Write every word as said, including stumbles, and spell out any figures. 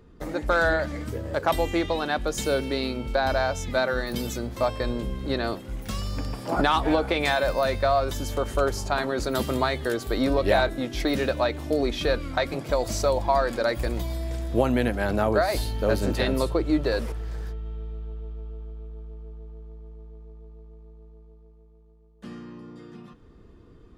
For a couple people an episode being badass veterans and fucking, you know, not looking at it like, oh, this is for first timers and open micers, but you look yeah. at it, you treated it like, holy shit, I can kill so hard that I can. One minute, man, that was, right. that was intense. And look what you did.